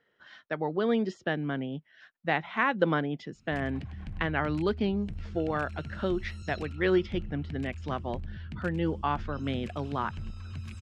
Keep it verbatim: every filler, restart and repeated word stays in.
that were willing to spend money, that had the money to spend, and are looking for a coach that would really take them to the next level, her new offer made a lot